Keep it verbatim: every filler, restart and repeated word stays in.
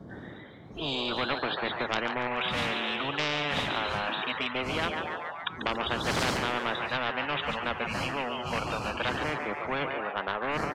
Y bueno, pues despegaremos el lunes a las siete y media. Vamos a empezar nada más y nada menos con un aperitivo, un cortometraje que fue el ganador